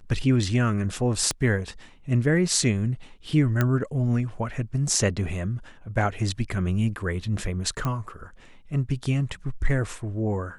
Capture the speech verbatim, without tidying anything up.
but he was young and full of spirit, and very soon he remembered only what had been said to him about his becoming a great and famous conqueror, and began to prepare for war.